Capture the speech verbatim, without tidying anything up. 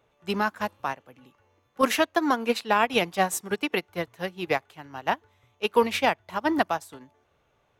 दिमाखात पार पडली. पुरुषोत्तम मंगेश लाड यांच्या स्मृतिप्रित्यर्थ ही व्याख्यानमाला एकोणीसशे अठ्ठावन्न पासून